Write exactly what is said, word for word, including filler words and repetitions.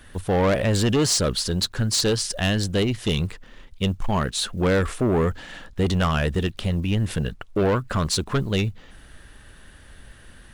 For as it is substance, consists, as they think, in parts, wherefore they deny that it can be infinite, or, consequently,